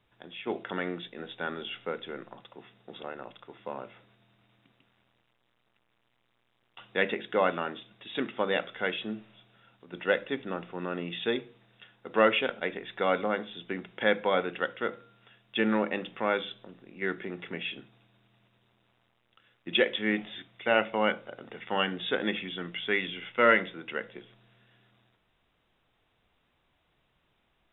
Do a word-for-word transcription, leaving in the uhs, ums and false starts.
and shortcomings in the standards referred to in Article, also in Article five. The A T E X guidelines to simplify the application of the Directive nine forty-nine E C. A brochure, A T E X guidelines, has been prepared by the Directorate General Enterprise of the European Commission. The objective is to clarify and define certain issues and procedures referring to the Directive.